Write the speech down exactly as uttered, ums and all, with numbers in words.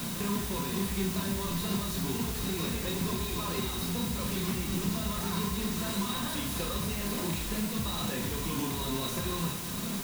Příště rozjezd už tento pátek do klubu nula nula sedm